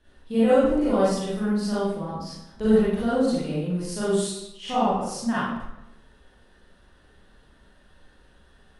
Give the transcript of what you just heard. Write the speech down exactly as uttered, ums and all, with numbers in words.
He had opened the oyster for himself once, though it had closed again with so sharp a snap.